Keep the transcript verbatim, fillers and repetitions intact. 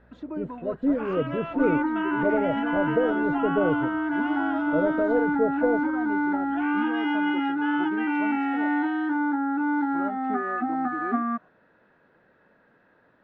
Схватил его, души, говорят, отдай мне что должен. Когда товарищ ушел,